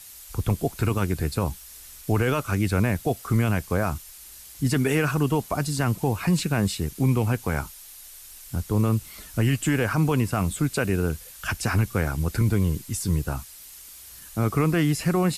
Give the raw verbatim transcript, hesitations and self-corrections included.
보통 꼭 들어가게 되죠. 올해가 가기 전에 꼭 금연할 거야. 이제 매일 하루도 빠지지 않고 한 시간씩 운동할 거야. 또는 일주일에 한 번 이상 술자리를 갖지 않을 거야. 뭐 등등이 있습니다. 그런데 이 새로운